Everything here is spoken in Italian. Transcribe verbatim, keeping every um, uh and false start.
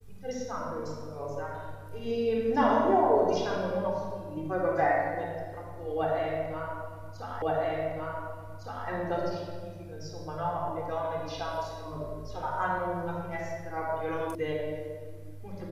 Interessante questa cosa. E, no, io diciamo non ho figli, poi vabbè, come purtroppo Emma, insomma, è un dato scientifico, insomma, no? Le donne, diciamo, sono- insomma, hanno una finestra biologica molto